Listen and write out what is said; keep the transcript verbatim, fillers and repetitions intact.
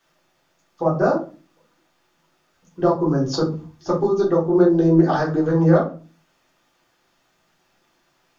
for the document. So suppose the document name I have given here